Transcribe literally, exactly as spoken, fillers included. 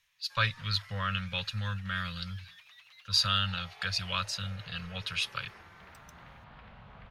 Speight was born in Baltimore, Maryland, the son of Gussie Watson and Walter Speight.